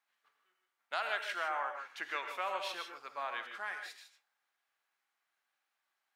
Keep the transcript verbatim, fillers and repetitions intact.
Not an extra hour to go fellowship with the body of Christ.